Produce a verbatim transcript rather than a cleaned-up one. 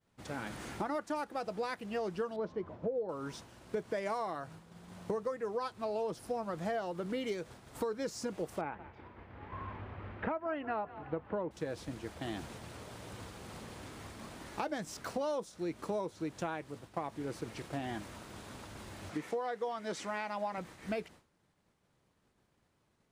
time. I don't want to talk about the black and yellow journalistic whores that they are, who are going to rot in the lowest form of hell, the media, for this simple fact. Covering up the protests in Japan. I've been closely, closely tied with the populace of Japan. Before I go on this rant, I want to make